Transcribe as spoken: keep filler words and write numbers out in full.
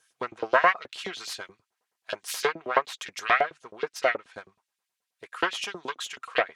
When the law accuses him, and sin wants to drive the wits out of him, a Christian looks to Christ.